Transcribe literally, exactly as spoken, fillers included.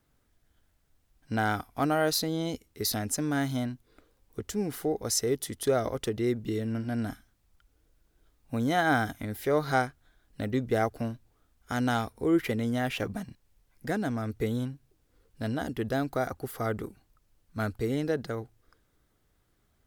Na ɔno so nye Esuantemahen Otumfo Osei Tutu a ɔtɔdo ebien no nana. Onya a mfe ɔha na dubiako ana ɔrehwɛ n'anya ahwɛban. Ghana mampanyin Nana Addo Dankwa Akufo-Addo, mampanyin dadaw